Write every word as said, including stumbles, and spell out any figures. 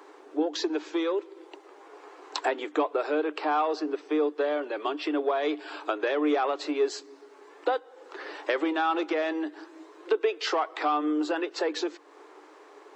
walks in the field, and you've got the herd of cows in the field there, and they're munching away, and their reality is that every now and again the big truck comes and it takes a